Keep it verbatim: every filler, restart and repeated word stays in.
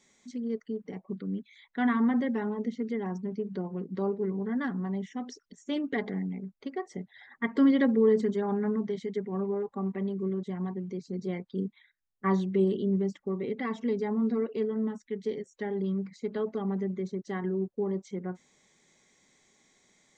হচ্ছে গিয়ে কি দেখো তুমি, কারণ আমাদের বাংলাদেশের যে রাজনৈতিক দল দলগুলো ওরা না মানে সব সেম প্যাটার্নের, ঠিক আছে। আর তুমি যেটা বলেছো যে অন্যান্য দেশে যে বড় বড় কোম্পানিগুলো যে আমাদের দেশে যে আর কি আসবে, ইনভেস্ট করবে, এটা আসলে যেমন ধরো এলন মাস্কের যে স্টারলিংক, সেটাও তো আমাদের দেশে চালু করেছে বা